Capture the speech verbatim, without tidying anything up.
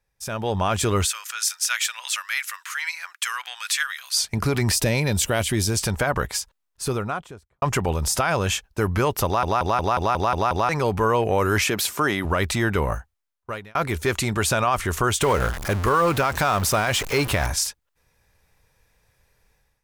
Assemble modular sofas and sectionals are made from premium, durable materials, including stain and scratch-resistant fabrics. So they're not just comfortable and stylish, they're built to last. La, la, la, la, la, la, la. Single Burrow order ships free right to your door. Right now, get fifteen percent off your first order at burrow.com slash ACAST.